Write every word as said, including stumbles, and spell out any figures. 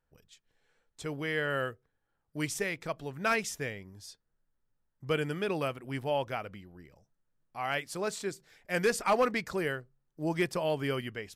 to where we say a couple of nice things, but in the middle of it, we've all got to be real. All right, so let's just – and this, I want to be clear. We'll get to all the O U baseball.